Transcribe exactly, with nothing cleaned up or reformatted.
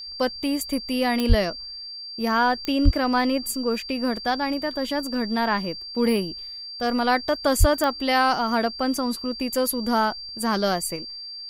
उत्पत्ती, स्थिती आणि लय ह्या तीन क्रमानेच गोष्टी घडतात आणि त्या तशाच घडणार आहेत पुढेही. तर मला वाटतं तसंच आपल्या हडप्पन संस्कृतीचं सुद्धा झालं असेल.